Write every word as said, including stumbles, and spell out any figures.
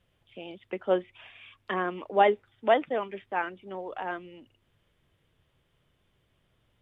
changed because um, whilst, whilst I understand, you know, um,